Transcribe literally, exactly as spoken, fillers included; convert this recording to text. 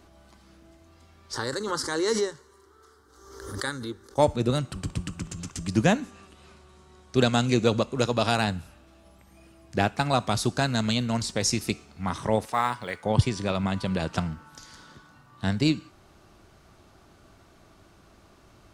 Saya tanya cuma sekali aja. Kan di kop itu kan, duk, duk, duk, duk, duk, gitu kan. Itu udah manggil, udah, udah kebakaran. Datanglah pasukan namanya non-spesifik. Makrofah, leukosit segala macam datang. Nanti